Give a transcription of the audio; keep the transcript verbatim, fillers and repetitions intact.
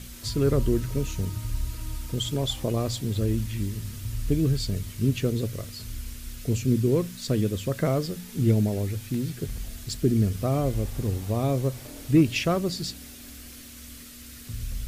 acelerador de consumo. Então, se nós falássemos aí de período recente, vinte anos atrás, o consumidor saía da sua casa, ia a uma loja física, experimentava, provava, deixava-se